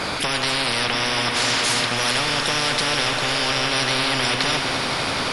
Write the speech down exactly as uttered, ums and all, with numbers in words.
قديرا ولو قاتلكم الذين كفروا